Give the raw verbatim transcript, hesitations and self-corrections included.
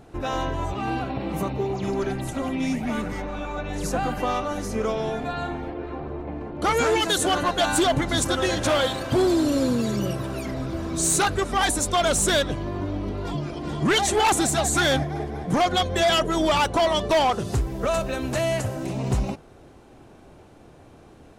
If I go, you wouldn't tell me. Sacrifice it all. Can we run this one from the T O P, Mister D J? Boom. Sacrifice is not a sin. Rituals is a sin. Problem there everywhere. I call on God. Problem there.